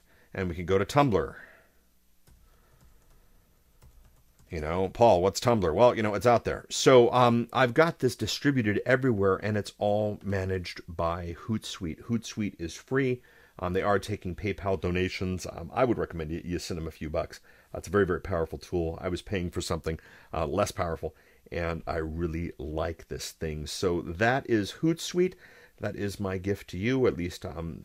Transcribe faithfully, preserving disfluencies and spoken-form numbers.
And we can go to Tumblr. You know, Paul, what's Tumblr? Well, you know, it's out there. So um, I've got this distributed everywhere, and it's all managed by Hootsuite. Hootsuite is free. Um, they are taking PayPal donations. Um, I would recommend you, you send them a few bucks. Uh, it's a very, very powerful tool. I was paying for something uh, less powerful, and I really like this thing. So that is Hootsuite. That is my gift to you, at least um,